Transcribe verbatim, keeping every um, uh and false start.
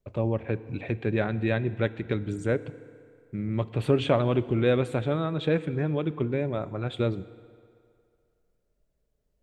اطور حت... الحته دي عندي يعني براكتيكال بالذات. ما اقتصرش على مواد الكليه بس، عشان انا شايف ان هي مواد الكليه ما ملهاش لازمه.